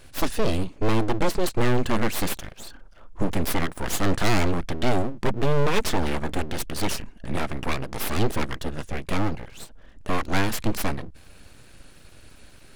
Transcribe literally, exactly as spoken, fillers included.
Fifi made the business known to her sisters, who considered for some time what to do, but being naturally of a good disposition, and having granted the same favor to the three calendars, they at last consented.